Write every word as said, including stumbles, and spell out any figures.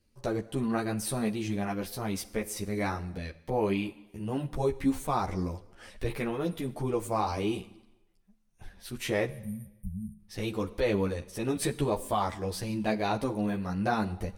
Che tu in una canzone dici che a una persona gli spezzi le gambe, poi non puoi più farlo, perché nel momento in cui lo fai, succede, sei colpevole. Se non sei tu a farlo, sei indagato come mandante.